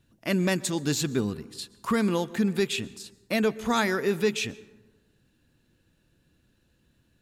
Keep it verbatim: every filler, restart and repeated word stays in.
and mental disabilities, criminal convictions, and a prior eviction.